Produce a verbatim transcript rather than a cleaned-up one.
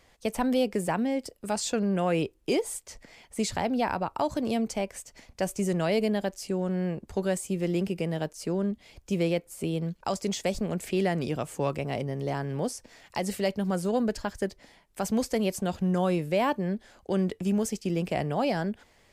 Jetzt haben wir gesammelt, was schon neu ist. Sie schreiben ja aber auch in Ihrem Text, dass diese neue Generation, progressive linke Generation, die wir jetzt sehen, aus den Schwächen und Fehlern ihrer VorgängerInnen lernen muss. Also vielleicht nochmal so rum betrachtet, was muss denn jetzt noch neu werden und wie muss sich die Linke erneuern?